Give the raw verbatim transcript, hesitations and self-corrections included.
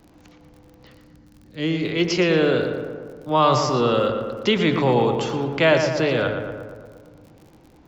It was difficult to get there.